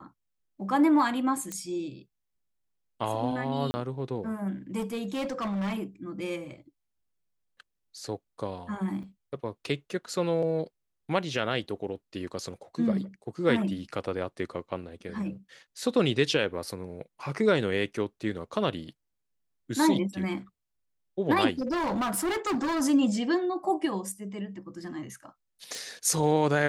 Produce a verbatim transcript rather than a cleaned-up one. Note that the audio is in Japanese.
お金もありますし、そんなああ、なに、るほど。うん、出ていけとかもないので、そっか。はい。やっぱ結局その、マリじゃないところっていうか、その国外、うん。国外っはい。て言い方で合ってるかわかんないけれども、はい。外に出ちゃえば、その、迫害の影響っていうのはかなりない薄いっていうか、ですね。ほぼない。ないけど、まあ、それと同時に自分の故郷を捨ててるってことじゃないですか。そうだ